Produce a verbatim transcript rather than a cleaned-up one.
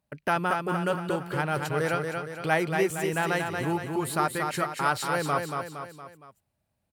सट्टामा उन्नत तोपखाना छोडेर क्लाइभले सेनालाई ध्रुवको सापेक्ष आश्रयमा